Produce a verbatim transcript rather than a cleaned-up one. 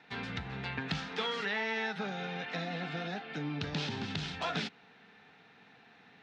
Don't ever, ever let them go.